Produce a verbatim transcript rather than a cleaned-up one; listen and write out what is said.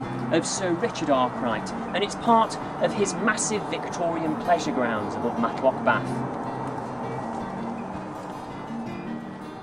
of Sir Richard Arkwright, and it's part of his massive Victorian pleasure grounds above Matlock Bath.